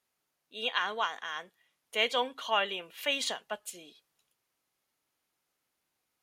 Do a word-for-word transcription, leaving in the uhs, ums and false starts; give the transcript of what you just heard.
以眼還眼，這種概念非常不智